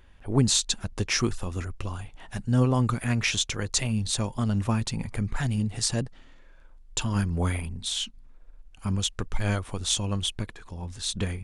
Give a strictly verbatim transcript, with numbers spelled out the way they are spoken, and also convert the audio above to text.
I winced at the truth of the reply, and no longer anxious to retain so uninviting a companion, he said, "Time wanes. I must prepare for the solemn spectacle of this day.